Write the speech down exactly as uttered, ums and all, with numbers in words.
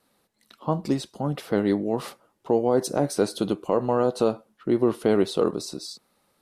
Huntleys Point Ferry Wharf provides access to the Parramatta River ferry services.